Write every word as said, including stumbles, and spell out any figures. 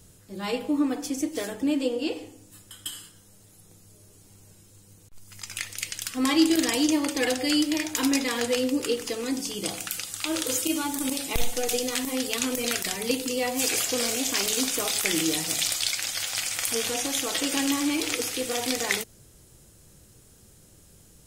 राई को हम अच्छे से तड़कने देंगे। हमारी जो राई है वो तड़क गई है। अब मैं डाल रही हूँ एक चम्मच जीरा और उसके बाद हमें ऐड कर देना है, यहाँ मैंने गार्लिक लिया है, इसको मैंने फाइनली चॉप कर लिया है। हल्का सा सौटे करना है, उसके बाद मैं डालूंगी